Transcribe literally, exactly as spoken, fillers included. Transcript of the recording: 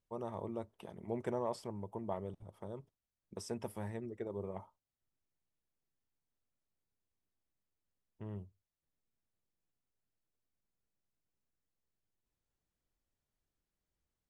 وانا هقول لك يعني ممكن انا اصلا ما اكون بعملها، فاهم؟ بس انت فهمني كده بالراحه. امم.